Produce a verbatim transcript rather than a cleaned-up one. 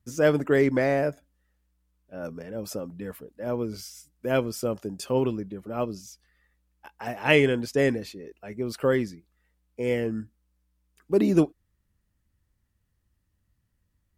seventh grade math. Uh, man, that was something different. That was that was something totally different. I was, I, I didn't understand that shit. Like, it was crazy. And, but either